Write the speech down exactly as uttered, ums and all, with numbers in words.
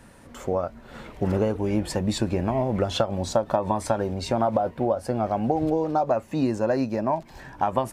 fois omeka koyebisa biso ke non Blanchard Moussaka avant ça l'émission na bato asenga mbongo na ba fille ezalaki ke non avant